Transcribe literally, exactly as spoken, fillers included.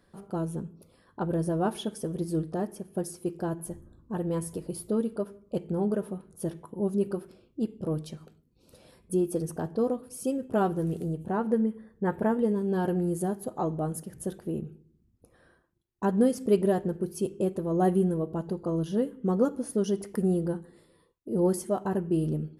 Кавказа, образовавшихся в результате фальсификации армянских историков, этнографов, церковников и прочих, деятельность которых всеми правдами и неправдами направлена на армянизацию албанских церквей. Одной из преград на пути этого лавинного потока лжи могла послужить книга Иосифа Арбели